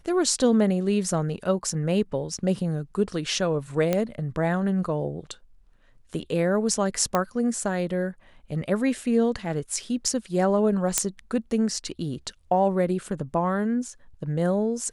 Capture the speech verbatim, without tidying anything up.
There were still many leaves on the oaks and maples, making a goodly show of red and brown and gold. The air was like sparkling cider, and every field had its heaps of yellow and russet good things to eat, all ready for the barns, the mills,